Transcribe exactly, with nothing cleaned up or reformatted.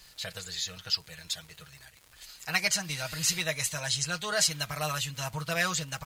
certes decisions que superen l'àmbit ordinari. En aquest sentit, al principi d'aquesta legislatura, si hem de parlar de la Junta de Portaveus, hem de